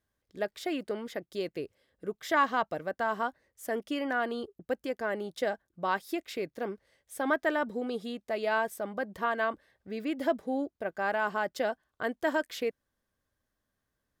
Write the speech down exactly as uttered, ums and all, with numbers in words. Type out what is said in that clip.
लक्षयितुं शक्येते, रुक्षाः पर्वताः, सङ्कीर्णानि उपत्यकानि च बाह्यक्षेत्रं, समतलभूमिः तया सम्बद्धानां विविधभू प्रकाराः च अन्तःक्षेत्रम्।